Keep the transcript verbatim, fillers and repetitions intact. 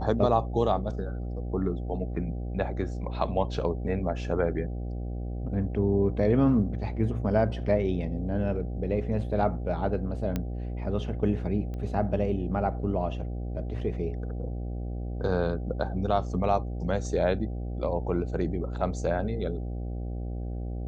بحب طب العب كوره عامه يعني، كل اسبوع ممكن نحجز مح- ماتش او اتنين مع الشباب يعني. انتوا تقريبا بتحجزوا في ملاعب شكلها ايه؟ يعني ان انا بلاقي في ناس بتلعب عدد مثلا حداشر كل فريق، في ساعات بلاقي الملعب كله عشرة، فبتفرق في ايه؟ آه، احنا بنلعب في ملعب خماسي عادي، لو كل فريق بيبقى خمسه يعني يعني